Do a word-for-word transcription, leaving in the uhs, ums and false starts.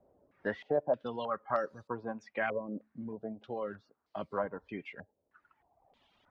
The ship at the lower part represents Gavon moving towards a brighter future.